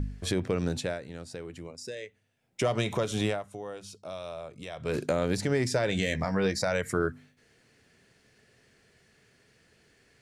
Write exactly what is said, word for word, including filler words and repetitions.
So we'll put them in the chat, you know, say what you want to say. Drop any questions you have for us. Uh, yeah, but uh, it's going to be an exciting game. I'm really excited for